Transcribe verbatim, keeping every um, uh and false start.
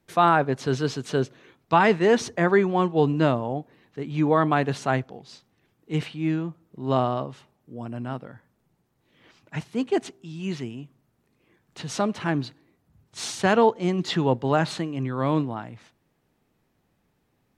five, it says this, it says, by this everyone will know that you are my disciples, if you love one another. I think it's easy to sometimes settle into a blessing in your own life